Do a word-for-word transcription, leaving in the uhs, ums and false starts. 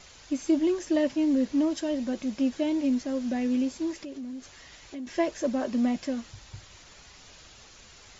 His siblings left him with no choice but to defend himself by releasing statements and facts about the matter.